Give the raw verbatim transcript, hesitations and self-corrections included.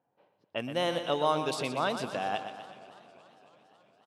And then along the same lines of that,